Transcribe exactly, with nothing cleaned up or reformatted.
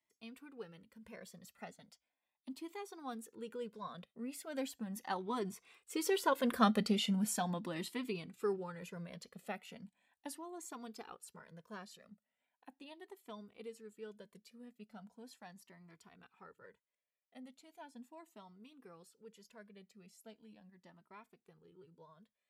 aimed toward women comparison is present. In two thousand one's Legally Blonde, Reese Witherspoon's Elle Woods sees herself in competition with Selma Blair's Vivian for Warner's romantic affection, as well as someone to outsmart in the classroom. At the end of the film, it is revealed that the two have become close friends during their time at Harvard. In the two thousand four film Mean Girls, which is targeted to a slightly younger demographic than Legally Blonde,